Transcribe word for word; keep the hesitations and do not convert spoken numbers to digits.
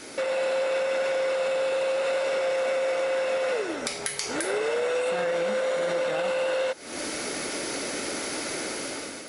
Sorry, here we go.